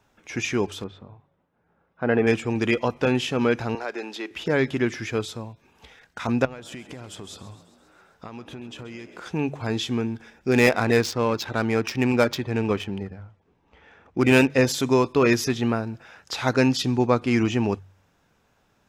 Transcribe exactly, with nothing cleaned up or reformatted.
주시옵소서. 하나님의 종들이 어떤 시험을 당하든지 피할 길을 주셔서 감당할 수 있게 하소서. 아무튼 저희의 큰 관심은 은혜 안에서 자라며 주님같이 되는 것입니다. 우리는 애쓰고 또 애쓰지만 작은 진보밖에 이루지 못